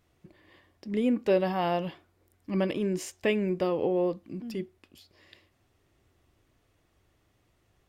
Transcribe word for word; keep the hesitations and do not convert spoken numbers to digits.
Det blir inte det här men, instängda och typ